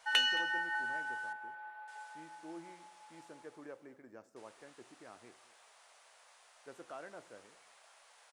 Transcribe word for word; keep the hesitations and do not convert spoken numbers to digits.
त्यांच्याबद्दल मी पुन्हा एकदा सांगतो की तोही ती संख्या थोडी आपल्या इकडे जास्त वाटते आणि त्याची ती आहे. त्याचं कारण असं आहे